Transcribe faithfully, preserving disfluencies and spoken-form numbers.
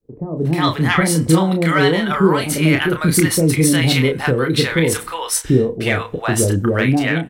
Calvin, Calvin Harrison, Tom Grennan are right here at the most listened to station in Pembrokeshire. It's, of course, Pure West Radio.